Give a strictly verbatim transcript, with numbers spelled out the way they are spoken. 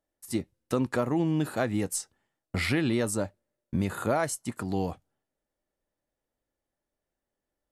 тонкорунных овец, железо, меха, стекло.